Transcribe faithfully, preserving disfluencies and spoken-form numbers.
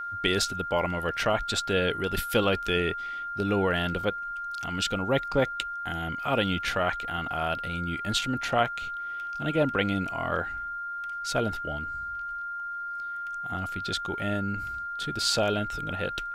base at the bottom of our track just to really fill out the, the lower end of it. I'm just going to right click, um, add a new track and add a new instrument track, and again bring in our Sylenth one. And if we just go in to the Sylenth, I'm going to hit